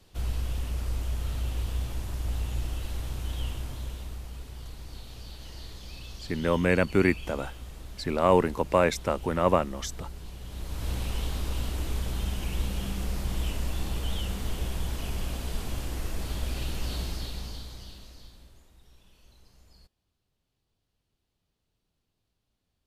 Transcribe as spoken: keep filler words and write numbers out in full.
Sinne on meidän pyrittävä, sillä aurinko paistaa kuin avannosta.